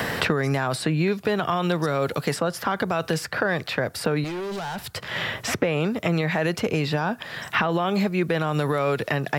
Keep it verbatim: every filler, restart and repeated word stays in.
touring now. So you've been on the road. Okay, so let's talk about this current trip. So you left Spain and you're headed to Asia. How long have you been on the road? And I